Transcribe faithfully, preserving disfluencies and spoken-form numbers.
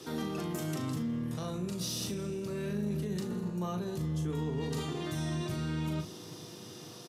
당신은 내게 말했죠.